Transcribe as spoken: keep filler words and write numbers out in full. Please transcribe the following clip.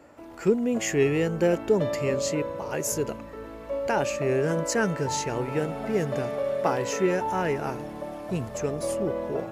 昆明学院的冬天是白色的，大雪让整个校园变得白雪皑皑，银装素裹。